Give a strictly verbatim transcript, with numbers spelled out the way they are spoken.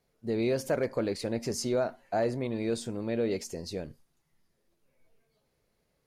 Debido a esta recolección excesiva, ha disminuido su número y extensión.